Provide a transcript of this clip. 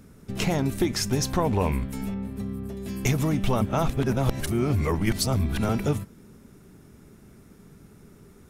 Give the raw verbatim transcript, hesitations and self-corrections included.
can fix this problem. Every plant arbeitet av